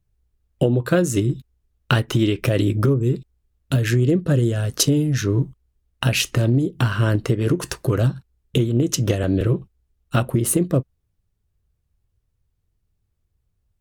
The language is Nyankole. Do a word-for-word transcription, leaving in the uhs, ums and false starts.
Omukazi atiire kariigobe ajwaire empare ya kyenju ashutami aha ntebe erikutukura eine ekigaramiro akwitse empapura